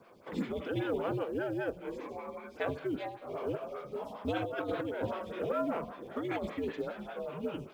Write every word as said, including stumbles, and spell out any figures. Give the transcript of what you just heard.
Yeah, why not? Yeah, yeah. That's good. Yeah. Yeah, that's good. Yeah, that's good, yeah.